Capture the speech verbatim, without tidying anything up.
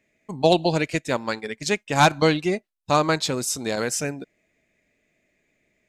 Bol bol hareket yapman gerekecek ki her bölge tamamen çalışsın diye. Mesela senin